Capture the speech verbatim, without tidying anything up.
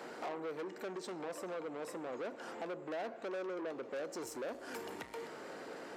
அவங்க health condition மோசமாக மோசமாக அந்த பிளாக் கலரில் உள்ள அந்த பேச்சஸில்